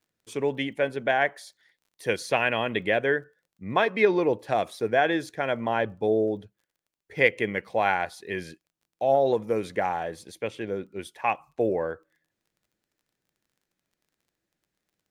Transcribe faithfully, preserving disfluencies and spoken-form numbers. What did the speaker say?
versatile defensive backs to sign on together might be a little tough. So that is kind of my bold pick in the class, is all of those guys, especially those, those top four,